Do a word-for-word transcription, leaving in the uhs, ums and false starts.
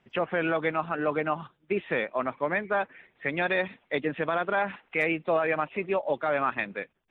chofer lo que nos lo que nos dice o nos comenta, señores, échense para atrás, que hay todavía más sitio o cabe más gente.